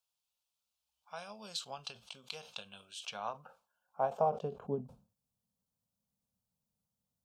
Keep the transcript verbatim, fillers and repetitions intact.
I always wanted to get a nose job. I thought it would